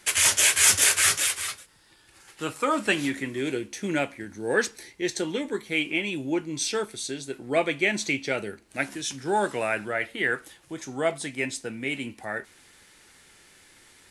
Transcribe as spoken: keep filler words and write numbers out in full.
The third thing you can do to tune up your drawers is to lubricate any wooden surfaces that rub against each other, like this drawer glide right here, which rubs against the mating part.